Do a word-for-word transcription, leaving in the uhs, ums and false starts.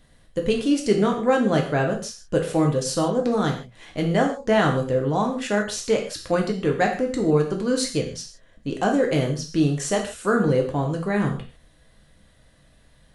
The Pinkies did not run like rabbits, but formed a solid line and knelt down with their long, sharp sticks pointed directly toward the Blueskins, the other ends being set firmly upon the ground.